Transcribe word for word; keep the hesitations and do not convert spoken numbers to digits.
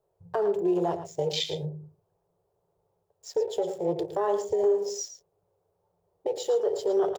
and relaxation. Switch off all devices. Make sure that you're not